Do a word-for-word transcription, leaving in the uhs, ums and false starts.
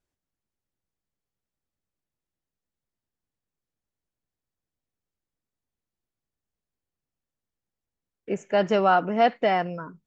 इसका जवाब है तैरना।